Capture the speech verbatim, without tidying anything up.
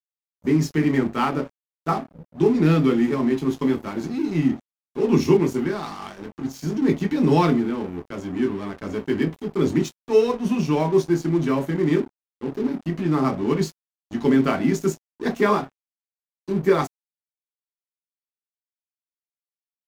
bem experimentada, tá dominando ali realmente nos comentários. E, e todo jogo, você vê, ah, ele precisa de uma equipe enorme, né? O Casimiro lá na Cazé T V, porque transmite todos os jogos desse Mundial Feminino. Então tem uma equipe de narradores, de comentaristas, e aquela interação